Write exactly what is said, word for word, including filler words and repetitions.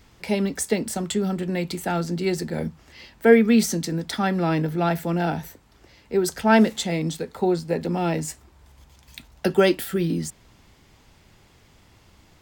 became extinct some two hundred eighty thousand years ago, very recent in the timeline of life on Earth. It was climate change that caused their demise, a great freeze.